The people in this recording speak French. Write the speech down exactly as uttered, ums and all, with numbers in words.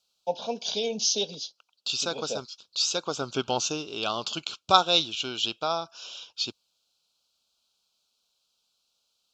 en train de créer une série Tu sais à quoi ça me, tu sais à quoi ça me fait penser et à un truc pareil. Je j'ai pas, j'ai